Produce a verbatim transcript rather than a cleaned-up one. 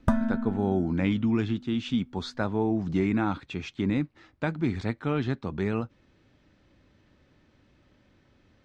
takovou nejdůležitější postavou v dějinách češtiny, tak bych řekl, že to byl